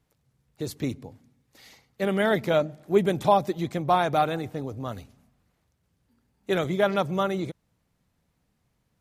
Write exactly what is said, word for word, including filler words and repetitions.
His people. In America, we've been taught that you can buy about anything with money. You know, if you got enough money, you can